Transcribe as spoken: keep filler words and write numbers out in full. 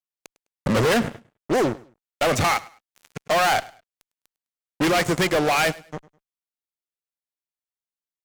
Am I there? Woo, that one's hot. All right. We like to think of life